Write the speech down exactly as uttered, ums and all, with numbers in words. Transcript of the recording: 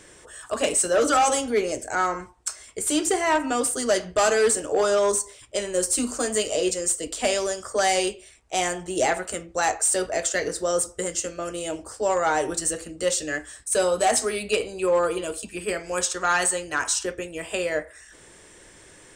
Okay, so those are all the ingredients. Um, it seems to have mostly like butters and oils, and then those two cleansing agents, the kaolin clay and the African black soap extract, as well as benzimonium chloride, which is a conditioner. So that's where you're getting your, you know, keep your hair moisturizing, not stripping your hair.